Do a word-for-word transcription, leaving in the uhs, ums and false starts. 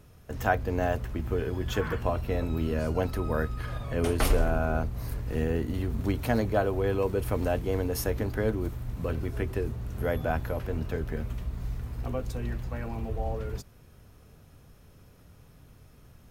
Attacked the net, we put, we chipped the puck in, we uh, went to work. It was, uh, uh, you, we kind of got away a little bit from that game in the second period, we, but we picked it right back up in the third period. How about uh, your play along the wall there?